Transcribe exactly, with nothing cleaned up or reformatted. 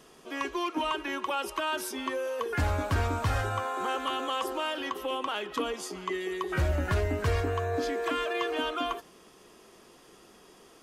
The good one, the Kwaskas, yeah. My mama smiling for my choice, yeah. She carry me enough.